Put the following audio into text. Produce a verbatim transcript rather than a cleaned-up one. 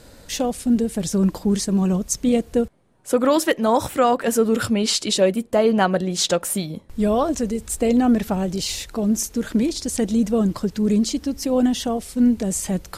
Schaffenden für so einen Kurs mal anzubieten. So gross wie die Nachfrage, so durchmischt, war auch die Teilnehmerliste. Ja, also das Teilnehmerfeld ist ganz durchmischt. Es hat Leute, die in Kulturinstitutionen arbeiten. Es hat